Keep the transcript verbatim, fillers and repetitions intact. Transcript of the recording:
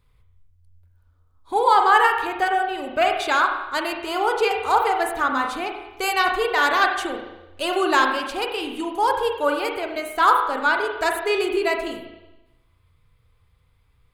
હું અમારા ખેતરોની ઉપેક્ષા અને તેઓ જે અવ્યવસ્થામાં છે તેનાથી નારાજ છું. એવું લાગે છે કે યુગોથી કોઈએ તેમને સાફ કરવાની તસ્દી લીધી નથી.